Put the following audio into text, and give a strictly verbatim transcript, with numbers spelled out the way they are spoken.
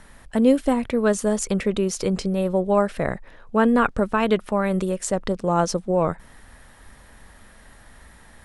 A new factor was thus introduced into naval warfare, one not provided for in the accepted laws of war.